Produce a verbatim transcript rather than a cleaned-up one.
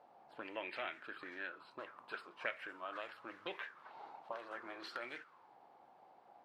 It's been a long time, fifteen years. Not just a chapter in my life, it's been a book, as far as I can understand it.